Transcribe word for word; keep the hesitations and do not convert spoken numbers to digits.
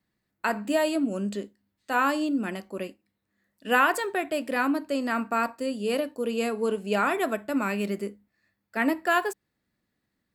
அத்தியாயம் ஒன்று. தாயின் மனக்குறை. ராஜம்பேட்டை கிராமத்தை நாம் பார்த்து ஏறக்குறைய ஒரு வியாழ வட்டம் ஆகிறது. கணக்காக